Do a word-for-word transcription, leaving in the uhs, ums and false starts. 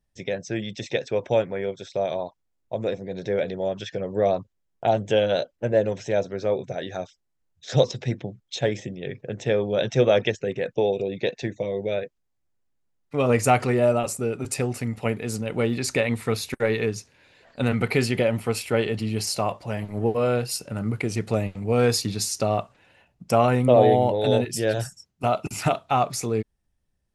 again. So you just get to a point where you're just like, oh, I'm not even going to do it anymore. I'm just going to run. And uh, and then obviously as a result of that, you have lots of people chasing you until uh, until I guess they get bored or you get too far away. Well, exactly. Yeah, that's the the tilting point, isn't it? Where you're just getting frustrated, and then because you're getting frustrated, you just start playing worse, and then because you're playing worse, you just start dying Dying more, and then more, it's yeah. just that that absolute